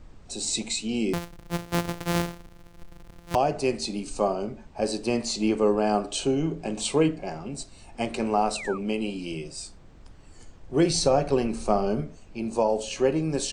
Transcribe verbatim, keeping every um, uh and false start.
to six years. High density foam has a density of around two and three pounds and can last for many years. Recycling foam involves shredding the